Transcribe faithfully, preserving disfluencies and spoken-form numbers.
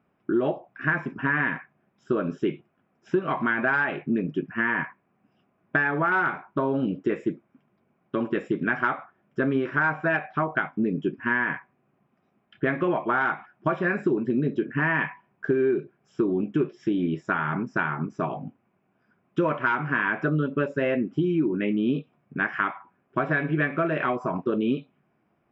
ลบห้าสิบห้าส่วนสิบซึ่งออกมาได้ หนึ่งจุดห้า แปลว่าตรงเจ็ดสิบตรงเจ็ดสิบนะครับจะมีค่า z เท่ากับ หนึ่งจุดห้า เพียงก็บอกว่าเพราะฉะนั้นศูนย์ถึง หนึ่งจุดห้า คือ ศูนย์จุดสี่สามสามสอง โจทย์ถามหาจำนวนเปอร์เซ็นต์ที่อยู่ในนี้นะครับเพราะฉะนั้นพี่แบงก์ก็เลยเอาสองตัวนี้